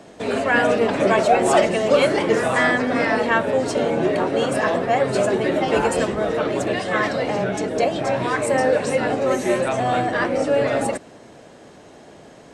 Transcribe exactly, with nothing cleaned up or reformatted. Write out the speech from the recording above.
Crowded graduates circulating. Um, we have fourteen companies at the fair, which is I think the biggest number of companies we've had um, to date. So I hope everyone is uh, enjoying this.